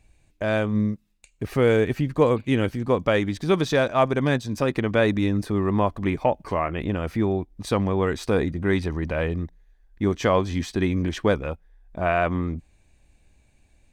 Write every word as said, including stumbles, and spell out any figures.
um, for if you've got you know if you've got babies, because obviously I, I would imagine taking a baby into a remarkably hot climate. You know, if you're somewhere where it's thirty degrees every day and your child's used to the English weather, um,